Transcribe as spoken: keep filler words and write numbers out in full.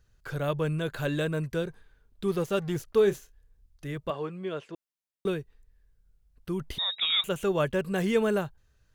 खराब अन्न खाल्ल्यानंतर तू जसा दिसतोयस ते पाहून मी अस्वस्थ झालोय. तू ठीक आहेस असं वाटत नाहीये मला.